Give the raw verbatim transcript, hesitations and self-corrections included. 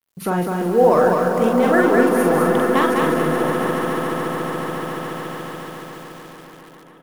By the war, they never reformed after the war.